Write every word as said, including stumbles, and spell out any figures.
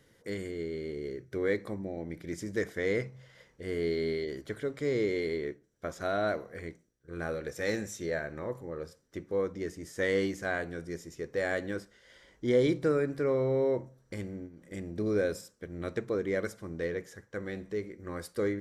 eh, tuve como mi crisis de fe. Eh, yo creo que pasada eh, la adolescencia, ¿no? Como los tipo dieciséis años, diecisiete años. Y ahí todo entró en, en dudas, pero no te podría responder exactamente. No estoy